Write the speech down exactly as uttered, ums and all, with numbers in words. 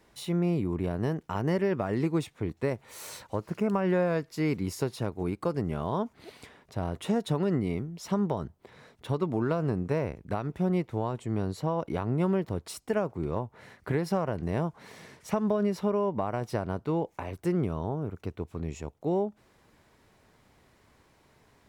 열심히 요리하는 아내를 말리고 싶을 때 어떻게 말려야 할지 리서치하고 있거든요. 자, 최정은님 삼 번. 저도 몰랐는데 남편이 도와주면서 양념을 더 치더라고요. 그래서 알았네요. 삼 번이 서로 말하지 않아도 알듯요. 이렇게 또 보내주셨고,